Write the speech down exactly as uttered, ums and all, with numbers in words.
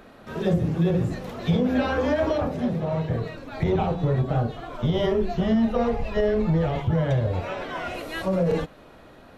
Listen, listen. In the name of Jesus, be thou glorified. In Jesus' name we are praying. All right.